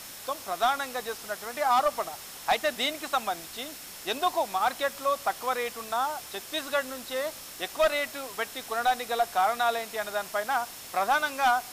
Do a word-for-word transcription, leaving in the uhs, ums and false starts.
ప్రధానంగా చేస్తున్నటువంటి ఆరోపణ. అయితే దీనికి సంబంధించి ఎందుకు మార్కెట్లో తక్కువ రేటు ఉన్నా ఛత్తీస్గఢ్ నుంచే ఎక్కువ రేటు పెట్టి కొనడానికి గల కారణాలేంటి అనే దానిపైన ప్రధానంగా